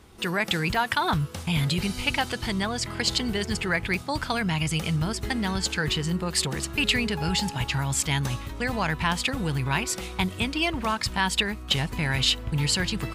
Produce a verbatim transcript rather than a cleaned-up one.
directory dot com. And you can pick up the Pinellas Christian Business Directory full-color magazine in most Pinellas churches and bookstores, featuring devotions by Charles Stanley, Clearwater pastor Willie Rice, and Indian Rocks pastor Jeff Parrish. When you're searching for